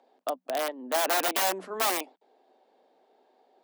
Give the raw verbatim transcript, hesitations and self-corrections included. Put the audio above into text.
Up and at it again for me.